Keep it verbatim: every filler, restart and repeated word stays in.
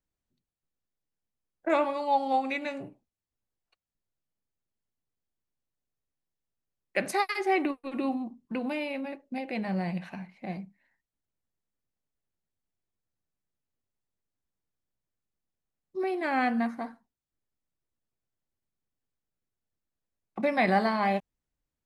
เออมันก็งงๆนิดนึงก็ใช่ใช่ดูดูดูไม่ไม่ไม่เป็นอะไรค่ะใช่ไม่นานนะคะเอาเป็นไหมละลาย